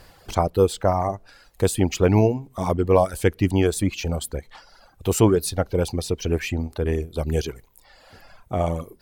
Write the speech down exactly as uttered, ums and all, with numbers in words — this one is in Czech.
přátelská ke svým členům a aby byla efektivní ve svých činnostech. A to jsou věci, na které jsme se především tedy zaměřili.